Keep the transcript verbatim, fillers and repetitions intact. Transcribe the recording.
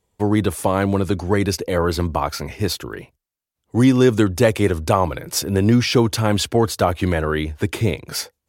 redefine one of the greatest eras in boxing history. Relive their decade of dominance in the new Showtime sports documentary, The Kings.